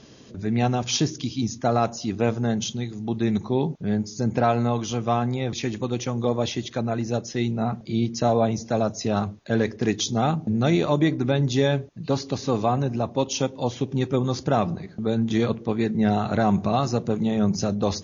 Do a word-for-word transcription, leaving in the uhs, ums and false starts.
Wymiana wszystkich instalacji wewnętrznych w budynku, więc centralne ogrzewanie, sieć wodociągowa, sieć kanalizacyjna i cała instalacja elektryczna. No i obiekt będzie dostosowany dla potrzeb osób niepełnosprawnych. Będzie odpowiednia rampa zapewniająca dostęp